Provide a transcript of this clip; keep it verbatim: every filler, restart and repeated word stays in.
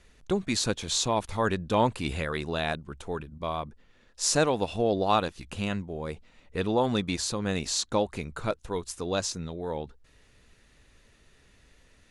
"Don't be such a soft-hearted donkey, Harry, lad," retorted Bob. "Settle the whole lot if you can, boy. It'll only be so many skulking cutthroats the less in the world."